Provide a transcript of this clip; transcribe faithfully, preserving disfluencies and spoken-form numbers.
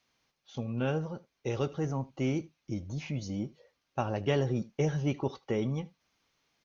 Son œuvre est représentée et diffusée par la Galerie Hervé Courtaigne.